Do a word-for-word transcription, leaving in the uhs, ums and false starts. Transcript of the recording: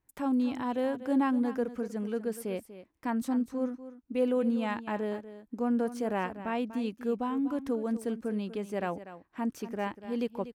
थावनि आरो गोनां नोगोरफोरजों लोगोसे कान्चनपुर, बेल'निया आरो गन्डचेरा बायदि गोबां गोथौ ओनसोलफोरनि गेजेराव हान्थिग्रा हेलिकप्टार